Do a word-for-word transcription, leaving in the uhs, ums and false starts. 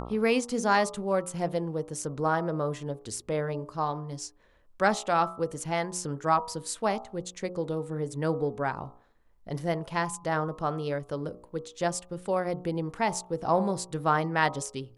He raised his eyes towards heaven with a sublime emotion of despairing calmness, brushed off with his hand some drops of sweat which trickled over his noble brow, and then cast down upon the earth a look which just before had been impressed with almost divine majesty.